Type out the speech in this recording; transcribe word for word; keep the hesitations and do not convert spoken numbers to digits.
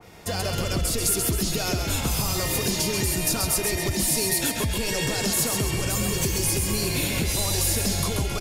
But I'm chasing for the dollar. I holler for the dreams. Sometimes it ain't what it seems, but can't nobody tell me what I'm living isn't me. Honest to the core.